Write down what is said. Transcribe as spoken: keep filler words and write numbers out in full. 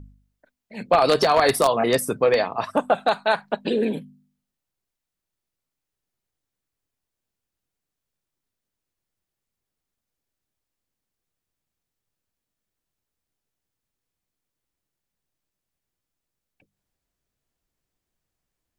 不好都叫外送了，也死不了。